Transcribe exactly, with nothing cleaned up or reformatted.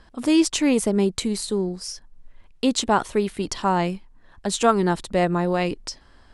Of these trees I made two stools, each about three feet high, and strong enough to bear my weight.